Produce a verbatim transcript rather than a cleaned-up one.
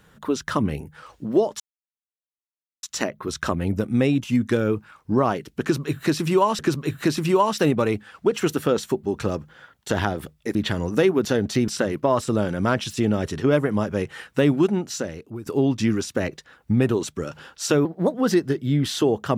was coming? What tech was coming that made you go, right? Because because if you ask because, because if you asked anybody which was the first football club to have a channel, they would own teams, say Barcelona, Manchester United, whoever it might be. They wouldn't say, with all due respect, Middlesbrough. So what was it that you saw coming?